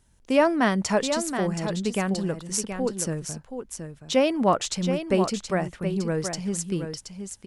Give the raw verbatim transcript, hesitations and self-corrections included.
The young man touched his forehead and began to look the supports over. Jane watched him with bated breath when he rose to his feet.